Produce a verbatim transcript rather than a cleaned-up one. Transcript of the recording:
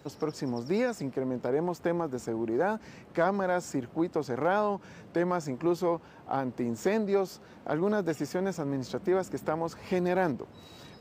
Los próximos días incrementaremos temas de seguridad, cámaras, circuito cerrado, temas incluso antiincendios, algunas decisiones administrativas que estamos generando.